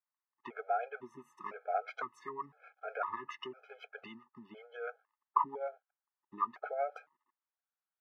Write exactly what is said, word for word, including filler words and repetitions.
Die Gemeinde besitzt eine Bahnstation an der halbstündlich bedienten Linie Chur-Landquart